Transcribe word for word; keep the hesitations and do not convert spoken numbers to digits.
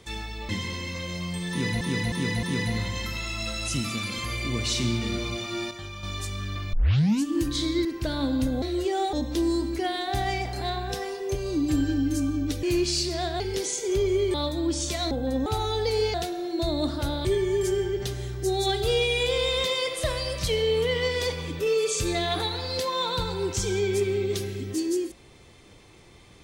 永永永永远记在我心里。明知道我又不该爱你，一生心好像我恋梦海，我也曾决意想忘记。